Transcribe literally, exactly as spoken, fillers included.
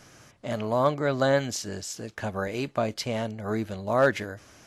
and longer lenses that cover eight by ten or even larger